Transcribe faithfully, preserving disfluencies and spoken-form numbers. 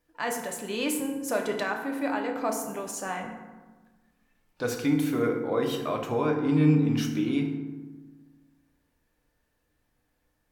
Also das Lesen sollte dafür für alle kostenlos sein. Das klingt für euch AutorInnen in Spee